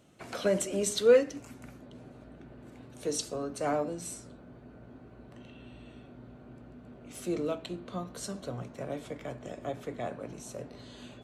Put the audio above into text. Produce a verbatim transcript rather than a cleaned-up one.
Clint Eastwood, Fistful of Dollars. You feel lucky, punk? Something like that. I forgot that. I forgot what he said.